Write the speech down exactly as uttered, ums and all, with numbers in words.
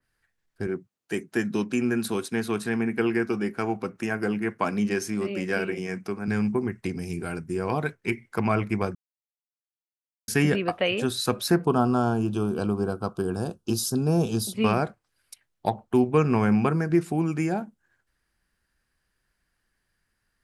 फिर देखते दो तीन दिन सोचने सोचने में निकल गए, तो देखा वो पत्तियां गल के पानी जैसी अरे होती जा अरे। रही हैं, तो मैंने उनको मिट्टी में ही गाड़ दिया। और एक कमाल की बात, जैसे ये जी बताइए। जो सबसे पुराना ये जो एलोवेरा का पेड़ है, इसने इस जी। बार अक्टूबर नवंबर में भी फूल दिया।